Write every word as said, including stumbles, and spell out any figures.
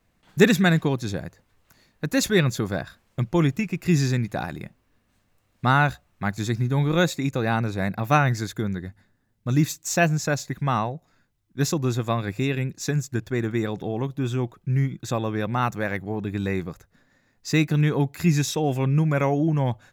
Dit is Met een korreltje Zuid. Het is weer eens zover. Een politieke crisis in Italië. Maar, maakt u zich niet ongerust, de Italianen zijn ervaringsdeskundigen. Maar liefst zesenzestig maal wisselden ze van regering sinds de Tweede Wereldoorlog, dus ook nu zal er weer maatwerk worden geleverd. Zeker nu ook crisis solver numero uno